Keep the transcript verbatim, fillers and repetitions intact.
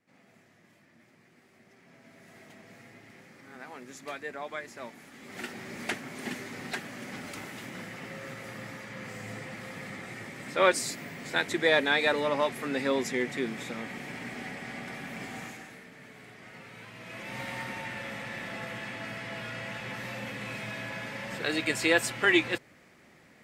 Oh, that one just about did all by itself. So it's it's not too bad. Now I got a little help from the hills here too. So. so as you can see, that's pretty. It's